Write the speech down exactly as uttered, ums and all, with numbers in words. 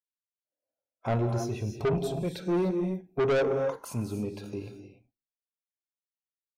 Handelt es sich um Punktsymmetrie oder Achsensymmetrie?